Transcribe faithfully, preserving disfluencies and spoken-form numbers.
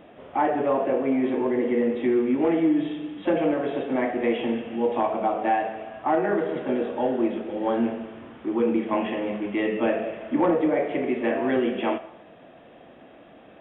I developed that we use that we're going to get into. You want to use central nervous system activation. We'll talk about that. Our nervous system is always on. We wouldn't be functioning if we did, but you want to do activities that really jump